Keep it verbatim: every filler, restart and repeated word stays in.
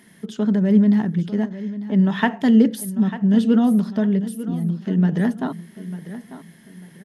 كنتش واخدة بالي منها قبل كده، إنه حتى اللبس ما كناش بنقعد نختار لبس يعني في المدرسة.